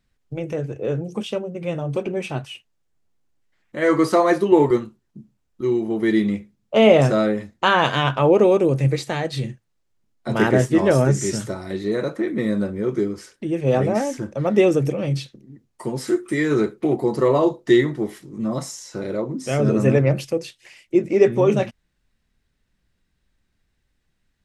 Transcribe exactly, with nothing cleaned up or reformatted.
Me entende? Eu não curtia muito ninguém, não. Todos meio chatos. É, eu gostava mais do Logan, do Wolverine, É. sabe? A, a, a Ororo, a Tempestade. A Tempestade, nossa, a Maravilhosa. Tempestade era tremenda, meu Deus. E Ela ela ins- é uma deusa, literalmente. Com certeza. Pô, controlar o tempo, nossa, era algo É, os, insano, os né? elementos todos. E, e depois, Hum.